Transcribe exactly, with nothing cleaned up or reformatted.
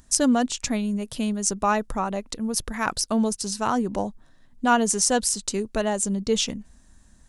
So much training that came as a byproduct and was perhaps almost as valuable, not as a substitute but as an addition.